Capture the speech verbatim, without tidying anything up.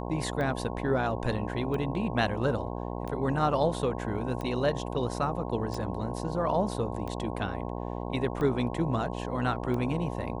these scraps of puerile pedantry would indeed matter little, if it were not also true that the alleged philosophical resemblances are also of these two kinds, either proving too much or not proving anything.